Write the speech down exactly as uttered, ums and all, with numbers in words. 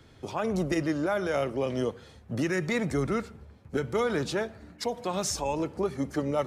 hangi delillerle yargılanıyor birebir görür ve böylece çok daha sağlıklı hükümler